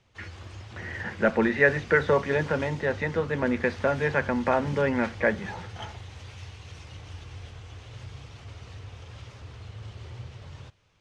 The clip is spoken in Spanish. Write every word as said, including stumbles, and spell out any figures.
La policía dispersó violentamente a cientos de manifestantes acampando en las calles.